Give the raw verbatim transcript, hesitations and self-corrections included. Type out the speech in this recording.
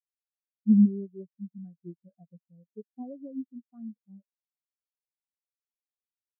You may have listened to my Breaker episode, which, by the way, you can find at